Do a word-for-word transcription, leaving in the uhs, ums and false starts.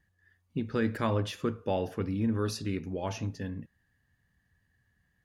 He played college football for the University of Washington.